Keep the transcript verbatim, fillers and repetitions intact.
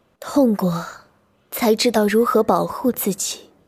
痛过，才知道如何保护自己。